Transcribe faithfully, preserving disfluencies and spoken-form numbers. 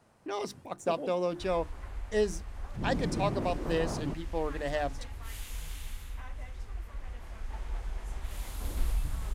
You know what's fucked up though, though, Joe, is I could talk about this and people are gonna have.